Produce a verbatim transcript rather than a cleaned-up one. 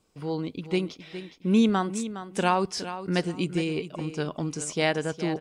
niet. Ik denk, niemand trouwt met het idee om te, om te scheiden. Dat doet